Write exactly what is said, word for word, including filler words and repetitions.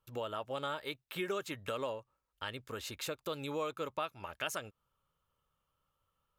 बॉलापोंदा एक किडो चिड्डलो आनी प्रशिक्षक तो निवळ करपाक म्हाका सांगतालो.